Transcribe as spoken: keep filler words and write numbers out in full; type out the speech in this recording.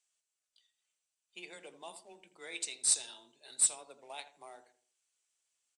He heard a muffled grating sound and saw the black mark.